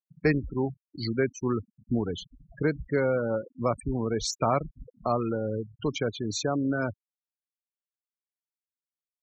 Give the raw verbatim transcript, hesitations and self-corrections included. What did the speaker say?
pentru județul Mureș. Cred că va fi un restart al tot ceea ce înseamnă